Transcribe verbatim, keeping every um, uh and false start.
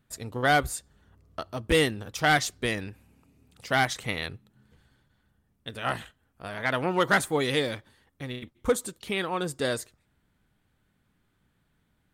and grabs a, a bin, a trash bin, trash can. And uh, I got a one more request for you here. And he puts the can on his desk.